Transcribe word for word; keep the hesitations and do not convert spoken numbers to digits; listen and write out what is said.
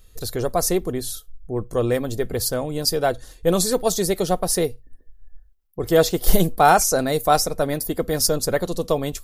que eu já passei por isso, por problema de depressão e ansiedade. Eu não sei se eu posso dizer que eu já passei, porque eu acho que quem passa, né, e faz tratamento fica pensando, será que eu estou totalmente